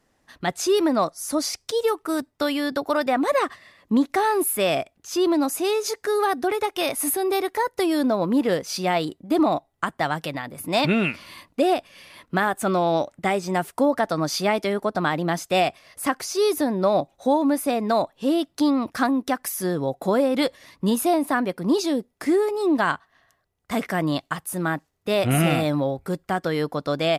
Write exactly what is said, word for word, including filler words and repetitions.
まあ、チームの組織力というところではまだ未完成、チームの成熟はどれだけ進んでいるかというのを見る試合でもあったわけなんですね、うん、で、まあその大事な福岡との試合ということもありまして、昨シーズンのホーム戦の平均観客数を超えるにせんさんびゃくにじゅうきゅうにんが体育館に集まって声援を送ったということで、